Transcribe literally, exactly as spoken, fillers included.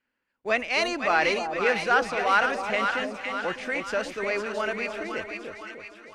When anybody gives us a lot of attention or treats us the way we want to be treated.